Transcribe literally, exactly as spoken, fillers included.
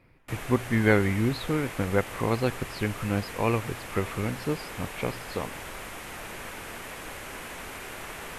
It would be very useful if my web browser could synchronize all of its preferences, not just some.